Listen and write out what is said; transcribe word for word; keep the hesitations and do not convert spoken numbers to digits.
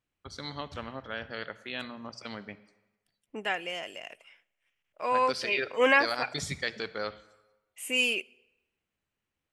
Pasemos a otra mejor, la de geografía no, no estoy muy bien. Dale, dale, dale. Acto Ok, seguido, te una vas a fa- física y estoy peor. Sí,